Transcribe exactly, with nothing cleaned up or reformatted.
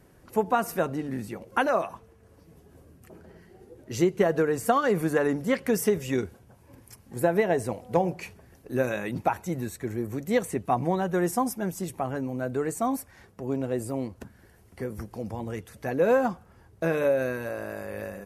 Il ne faut pas se faire d'illusions. Alors, j'ai été adolescent et vous allez me dire que c'est vieux. Vous avez raison. Donc, le, une partie de ce que je vais vous dire, ce n'est pas mon adolescence, même si je parlerai de mon adolescence, pour une raison que vous comprendrez tout à l'heure. Euh,